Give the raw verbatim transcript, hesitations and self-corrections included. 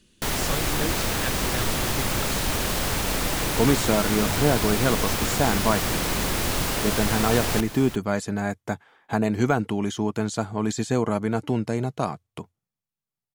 Komissaario reagoi helposti sään vaihteluun, joten hän ajatteli tyytyväisenä, että hänen hyväntuulisuutensa olisi seuraavina tunteina taattu.